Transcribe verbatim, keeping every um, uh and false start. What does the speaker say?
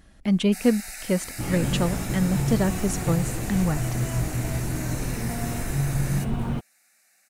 And Jacob kissed Rachel and lifted up his voice and wept.